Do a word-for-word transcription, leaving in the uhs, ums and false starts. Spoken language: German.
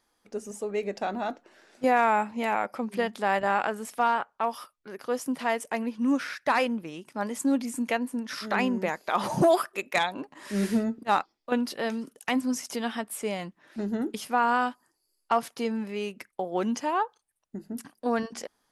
dass es so wehgetan hat. Ja, ja, komplett leider. Also es war auch größtenteils eigentlich nur Steinweg. Man ist nur diesen ganzen Steinberg da hochgegangen. Mhm. Ja, und ähm, eins muss ich dir noch erzählen. Mhm. Ich war auf dem Weg runter Mhm. und